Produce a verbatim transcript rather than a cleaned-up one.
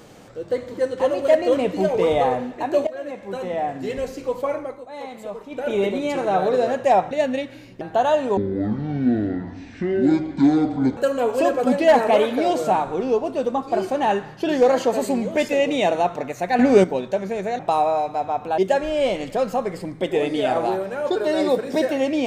Estáis puteando todo. A mí también me putean. A mí también me putean. Lleno de psicofármacos. Bueno, hippie de mierda, boludo. No te hablé, André. Cantar algo. Son puteadas cariñosas, boludo. Vos te lo tomás personal. Yo le digo, Rayo, sos un pete de mierda. Porque sacás nudo cuando estás pensando que sacás. Y está bien, el chabón sabe que es un pete de mierda. Yo te digo pete de mierda.